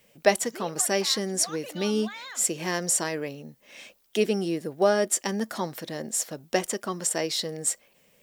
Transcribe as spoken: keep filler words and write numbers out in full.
Better Conversations with me, Siham Cyrene, giving you the words and the confidence for better conversations